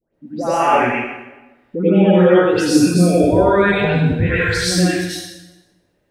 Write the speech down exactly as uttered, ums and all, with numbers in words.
anxiety, the more nervousness, the more worry and embarrassment.